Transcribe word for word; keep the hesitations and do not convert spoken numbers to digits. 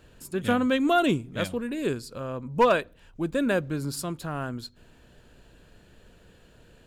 They're yeah. trying to make money. That's yeah. what it is. Um, but within that business, sometimes